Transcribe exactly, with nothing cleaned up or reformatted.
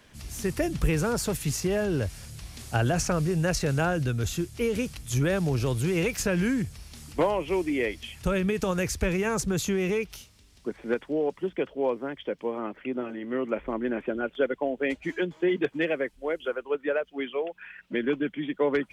C'était une présence officielle à l'Assemblée nationale de M. Éric Duhem aujourd'hui. Éric, salut! Bonjour, D H. T'as aimé ton expérience, M. Éric? Ça faisait trois, plus que trois ans que je n'étais pas rentré dans les murs de l'Assemblée nationale. J'avais convaincu une fille de venir avec moi, puis j'avais le droit d'y aller à tous les jours. Mais là, depuis que j'ai convaincu